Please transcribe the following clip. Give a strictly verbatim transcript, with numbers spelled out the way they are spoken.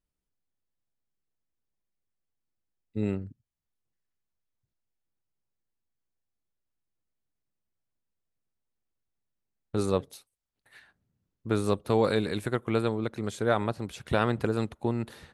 امم. بالظبط. بالظبط، هو ال- الفكره كلها زي ما بقول لك، المشاريع عامه بشكل عام انت لازم تكون